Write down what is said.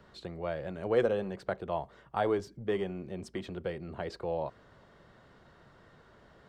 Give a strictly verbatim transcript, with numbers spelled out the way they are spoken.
interesting way, in a way that I didn't expect at all. I was big in, in speech and debate in high school.